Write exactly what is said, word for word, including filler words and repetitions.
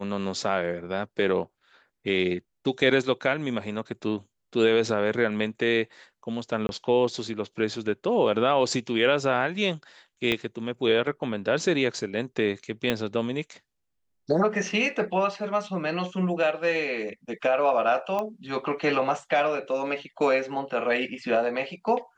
uno no sabe, ¿verdad? Pero eh, tú que eres local, me imagino que tú, tú debes saber realmente cómo están los costos y los precios de todo, ¿verdad? O si tuvieras a alguien que, que tú me pudieras recomendar, sería excelente. ¿Qué piensas, Dominic? Claro que sí, te puedo hacer más o menos un lugar de, de caro a barato. Yo creo que lo más caro de todo México es Monterrey y Ciudad de México.